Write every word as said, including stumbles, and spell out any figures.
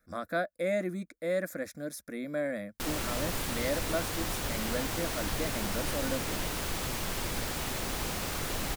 म्हाका Air Wick air freshener spray मेळ्ळें पूण हांवें फ्लॅर प्लास्टिक्स हँगवेलचे हलके हँगर्स ऑर्डर केले.